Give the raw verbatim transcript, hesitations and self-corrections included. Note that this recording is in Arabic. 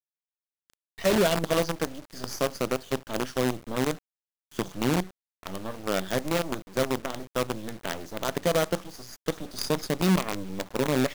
حلو يا عم، خلاص انت تجيب كيس الصلصه ده تحط عليه شويه ميه سخنين على نار هاديه، وتزود بقى عليه التوابل اللي انت عايزها. بعد كده بقى تخلص تخلط الصلصه دي مع المكرونه اللي